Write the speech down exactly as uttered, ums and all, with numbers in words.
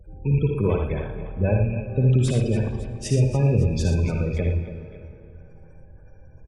untuk keluarga, dan tentu saja siapa yang bisa mengabaikan